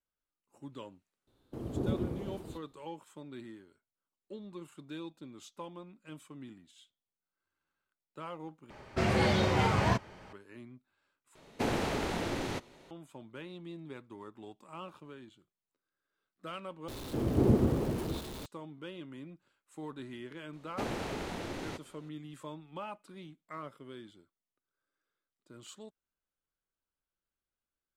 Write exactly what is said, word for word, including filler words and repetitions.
Goed dan. Stel u nu op voor het oog van de Heere, onderverdeeld in de stammen en families. Daarop bijeen van Benjamin werd door het lot aangewezen. Daarna bracht de stam Benjamin voor de Heere en daarna werd de familie van Matri aangewezen. Ten slotte